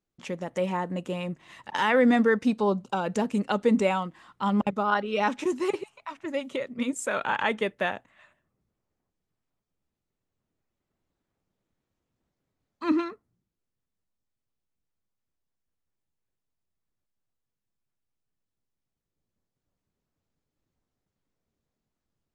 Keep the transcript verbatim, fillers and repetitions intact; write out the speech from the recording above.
that they had in the game. I remember people uh, ducking up and down on my body after they after they get me. So I, I get that. Hmm.